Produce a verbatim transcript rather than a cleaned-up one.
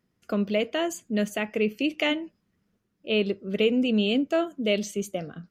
completas no sacrifican el rendimiento del sistema.